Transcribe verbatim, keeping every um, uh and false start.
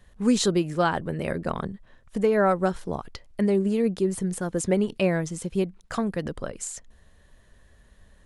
We shall be glad when they are gone, for they are a rough lot, and their leader gives himself as many airs as if he had conquered the place."